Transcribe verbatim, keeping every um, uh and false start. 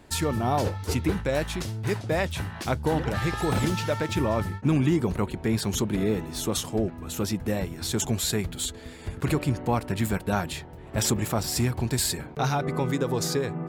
Se tem pet, repete. A compra recorrente da Pet Love. Não ligam para o que pensam sobre eles, suas roupas, suas ideias, seus conceitos. Porque o que importa de verdade é sobre fazer acontecer. A Rappi convida você